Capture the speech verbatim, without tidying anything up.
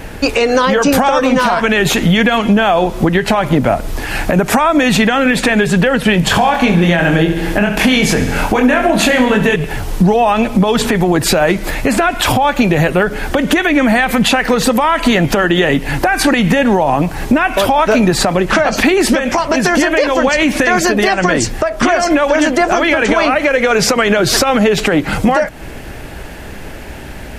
In Your problem, Kevin, is you don't know what you're talking about. And the problem is you don't understand there's a difference between talking to the enemy and appeasing. What Neville Chamberlain did wrong, most people would say, is not talking to Hitler, but giving him half of Czechoslovakia in thirty-eight. That's what he did wrong, not but talking the, to somebody. Chris, Appeasement pro- is giving away things to the enemy. But Chris, you don't know what you're doing. Oh, I got to go. I got to go to somebody who knows some history. Mark. There,